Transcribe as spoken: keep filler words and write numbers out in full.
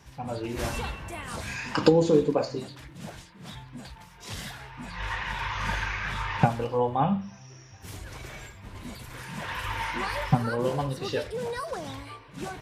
sama Zilla. Ketusuk itu pasti. Ambil kelomang. Ambil kelomang itu siap.